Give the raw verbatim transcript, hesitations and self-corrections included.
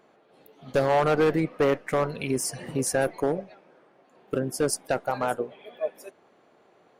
The honorary patron is Hisako, Princess Takamado.